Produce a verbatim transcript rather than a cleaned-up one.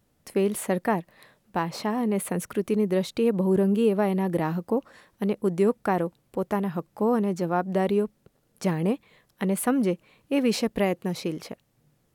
Twelve સરકાર ભાષા અને સંસ્કૃતિની દ્રષ્ટિએ બહુરંગી એવા એના ગ્રાહકો અને ઉદ્યોગકારો પોતાના હક્કો અને જવાબદારીઓ જાણે અને સમજે એ વિશે પ્રયત્નશીલ છે.